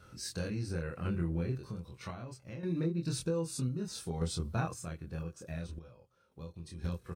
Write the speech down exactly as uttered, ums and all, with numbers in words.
studies that are underway, the clinical trials, and maybe dispel some myths for us about psychedelics as well. Welcome to Health